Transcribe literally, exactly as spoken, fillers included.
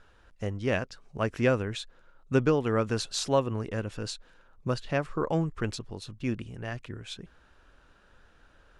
And yet, like the others, the builder of this slovenly edifice must have her own principles of beauty and accuracy.